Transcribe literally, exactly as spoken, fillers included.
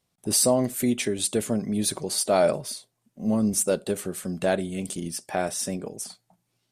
The song features different musical styles, ones that differ from Daddy Yankee's past singles.